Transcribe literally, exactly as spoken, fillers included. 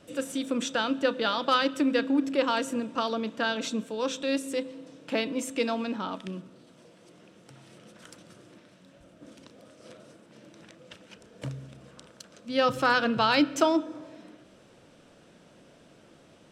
Dass Sie vom Stand der Bearbeitung der gut geheißenen parlamentarischen Vorstöße Kenntnis genommen haben. Wir fahren weiter.